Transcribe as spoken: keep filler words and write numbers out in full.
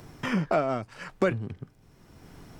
uh, but